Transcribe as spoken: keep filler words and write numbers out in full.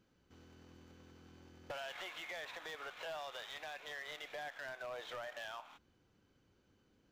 But I think you guys can be able to tell that you're not hearing any background noise right now.